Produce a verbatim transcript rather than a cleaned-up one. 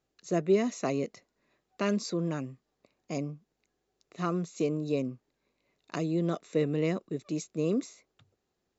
Zubir Said, Tan Soo NAN, and Tham Sien Yen. Are YOU not familiar with These Names?